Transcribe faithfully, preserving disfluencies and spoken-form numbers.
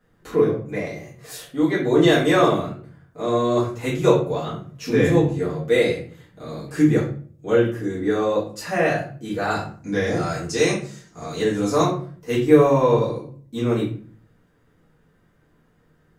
프로요? 네. 요게 뭐냐면 어, 대기업과 중소기업의 네. 어, 급여, 월급여 차이가 네. 어, 이제 어, 예를 들어서 대기업 인원이